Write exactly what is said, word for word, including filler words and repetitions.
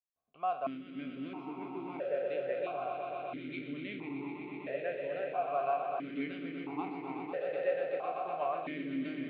ਮਾਦਾ ਮੈਂ ਬਹੁਤ ਕਰਦੇ ਹੈਗੀ ਕਿ ਉਹਨੇ ਮੈਨੂੰ ਪਹਿਲਾਂ ਸੋਹਣਾ ਘਰ ਵਾਲਾ ਜਿਹੜਾ ਮੈਨੂੰ ਬਾਹਰ ਸਵਾਲ ਤੇ ਘੁਮਾਉਣ ਲੈ ਜਾਂਦਾ ਹੈ।